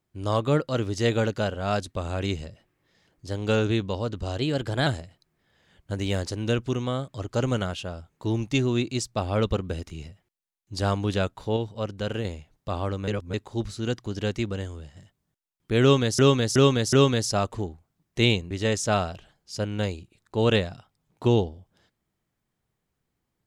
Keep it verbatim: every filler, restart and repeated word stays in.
نوگڑھ اور وجے گڑھ کا راج پہاڑی ہے، جنگل بھی بہت بھاری اور گھنا ہے۔ ندیاں چندر پورما اور کرمناشا گھومتی ہوئی اس پہاڑوں پر بہتی ہے۔ جامبوجا کھوہ اور درے پہاڑوں میں خوبصورت قدرتی بنے ہوئے ہیں۔ پیڑوں میں سڑوں میں سڑوں میں سڑوں میں ساکھو، تین، وجے سار، سنئی، کوریا، گو